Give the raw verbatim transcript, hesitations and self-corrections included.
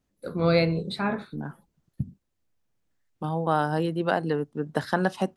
طب ما هو يعني مش عارف. ما ما هو هي دي بقى اللي بت- بتدخلنا في حتة